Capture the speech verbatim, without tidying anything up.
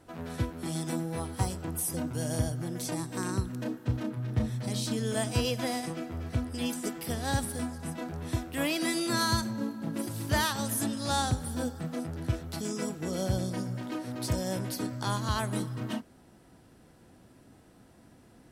in a white suburban town. As she lay there neath the covers, dreaming of a thousand lovers, till the world turned to orange.